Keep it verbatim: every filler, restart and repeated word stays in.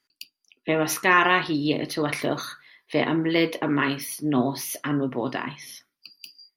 Fe wasgara hi y tywyllwch, fe ymlid ymaith nos anwybodaeth.